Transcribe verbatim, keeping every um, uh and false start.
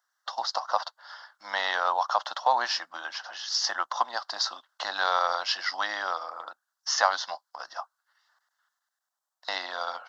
trop StarCraft. Mais euh, Warcraft trois, oui, j'ai, j'ai, c'est le premier R T S auquel euh, j'ai joué euh, sérieusement, on va dire. Et euh,